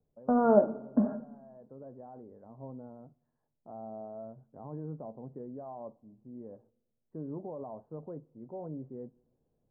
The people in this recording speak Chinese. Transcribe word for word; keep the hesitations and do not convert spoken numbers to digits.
嗯，都在家里，然后呢，呃，然后就是找同学要笔记，就如果老师会提供一些